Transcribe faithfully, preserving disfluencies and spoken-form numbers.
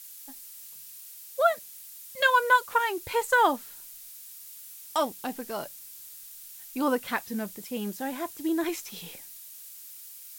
What? No, I'm not crying. Piss off. Oh, I forgot. You're the captain of the team, so I have to be nice to you.